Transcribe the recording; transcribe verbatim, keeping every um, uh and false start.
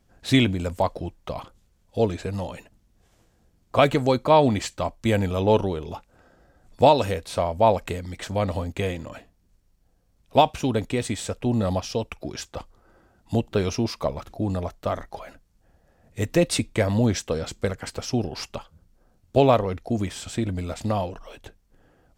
silmille vakuuttaa, oli se noin. Kaiken voi kaunistaa pienillä loruilla. Valheet saa valkeammiksi vanhoin keinoin. Lapsuuden kesissä tunnelma sotkuista, mutta jos uskallat kuunnella tarkoin. Et etsikään muistojas pelkästä surusta. Polaroid-kuvissa silmilläs nauroit.